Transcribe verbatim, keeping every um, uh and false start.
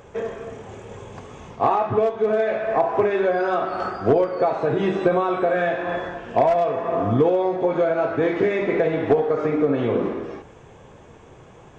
आप लोग जो है अपने जो है ना वोट का सही इस्तेमाल करें और लोगों को जो है ना देखें कि कहीं बोकसिंग तो नहीं होती।